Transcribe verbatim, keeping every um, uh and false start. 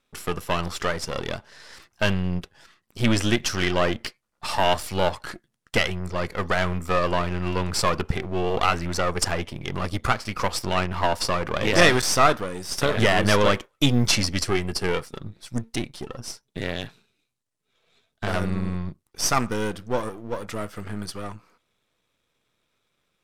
for the final straight earlier, and he was literally like half lock, getting like around Wehrlein and alongside the pit wall as he was overtaking him. Like he practically crossed the line half sideways. Yeah, he was sideways. Totally. Yeah, and there were like inches between the two of them. It's ridiculous. Yeah. Um, um Sam Bird, what what a drive from him as well.